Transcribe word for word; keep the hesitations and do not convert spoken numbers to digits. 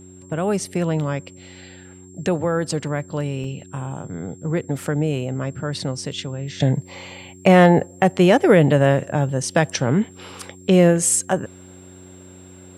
but always feeling like the words are directly um, written for me in my personal situation. And at the other end of the of the spectrum is uh,